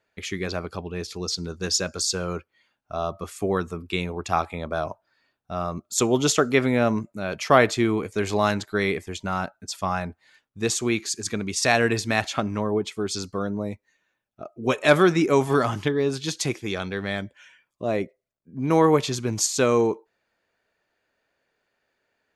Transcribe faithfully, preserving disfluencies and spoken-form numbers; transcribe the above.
Make sure you guys have a couple days to listen to this episode uh, before the game we're talking about. Um, so we'll just start giving them, uh, try to, if there's lines, great. If there's not, it's fine. This week's is going to be Saturday's match on Norwich versus Burnley. Uh, whatever the over under is, just take the under, man. Like, Norwich has been so